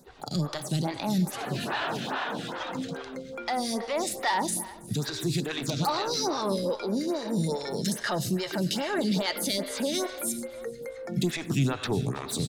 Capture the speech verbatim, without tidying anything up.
Oh, das war dein Ernst. Äh, wer ist das? Das ist sicher der Lieferant. Oh, oh, was kaufen wir von Karen? Herz, Herz, Herz. Defibrillatoren und so.